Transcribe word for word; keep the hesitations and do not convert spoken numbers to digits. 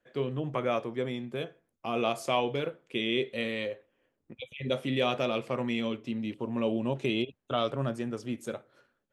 non pagato ovviamente, alla Sauber, che è un'azienda affiliata all'Alfa Romeo, il team di Formula uno, che tra l'altro è un'azienda svizzera.